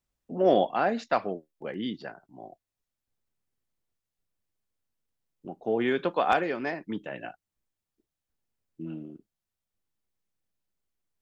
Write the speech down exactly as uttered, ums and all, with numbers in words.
もう愛した方がいいじゃん、もう。もうこういうとこあるよね、みたいな。うん。